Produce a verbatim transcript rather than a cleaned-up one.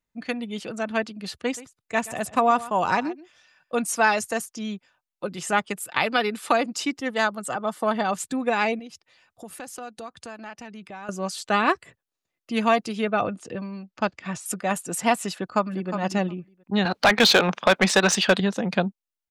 kündige ich unseren heutigen Gesprächsgast als Powerfrau an. Und zwar ist das die, und ich sage jetzt einmal den vollen Titel, wir haben uns aber vorher aufs Du geeinigt, Professor Doktor Nathalie Gasos-Stark, die heute hier bei uns im Podcast zu Gast ist. Herzlich willkommen, liebe Nathalie. Ja, danke schön. Freut mich sehr, dass ich heute hier sein kann.